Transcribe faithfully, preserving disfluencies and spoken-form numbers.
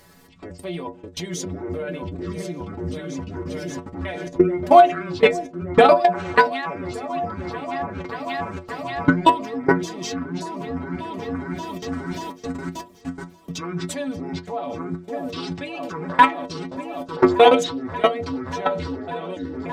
For your juice burning, juicy, juicy, juicy. Point is going. I have, going. I have, I have, I have. Two, twelve. Big out. Those going.